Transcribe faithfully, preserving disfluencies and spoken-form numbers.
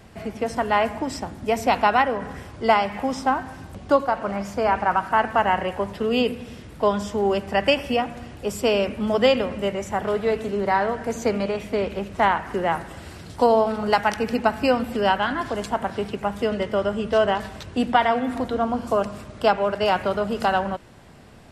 Beneficiosas las excusas, ya se acabaron las excusas, toca ponerse a trabajar para reconstruir con su estrategia ese modelo de desarrollo equilibrado que se merece esta ciudad. Con la participación ciudadana, con esa participación de todos y todas, y para un futuro mejor que aborde a todos y cada uno.